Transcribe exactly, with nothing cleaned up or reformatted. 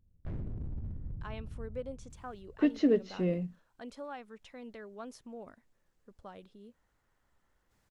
I am forbidden to tell you 그치, anything 그치. about it until I have returned there once more, replied he.